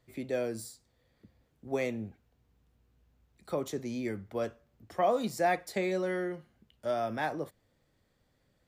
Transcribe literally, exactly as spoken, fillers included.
if he does win Coach of the Year. But probably Zach Taylor, uh, Matt LaFleur.